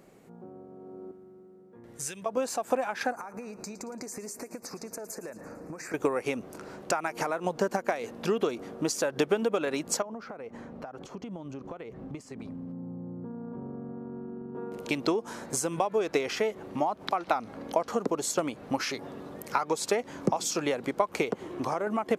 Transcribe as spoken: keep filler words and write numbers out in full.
Zimbabwe সফরে আসার আগেই টি টোয়েন্টি সিরিজ থেকে ছুটি চেয়েছিলেন মুশফিকুর রহিম। টানা খেলার মধ্যে থাকায় দ্রুতই মিস্টার ডিপেন্ডেবলের ইচ্ছা অনুসারে তার ছুটি মঞ্জুর করে বিসিবি। কিন্তু জিম্বাবুয়েতে এসে মত পাল্টান কঠোর পরিশ্রমী মুশফিক। আগস্টে অস্ট্রেলিয়ার বিপক্ষে ঘরের মাঠে